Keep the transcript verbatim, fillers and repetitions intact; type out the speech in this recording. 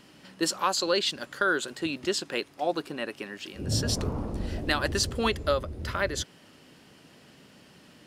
This oscillation occurs until you dissipate all the kinetic energy in the system. Now, at this point of tidus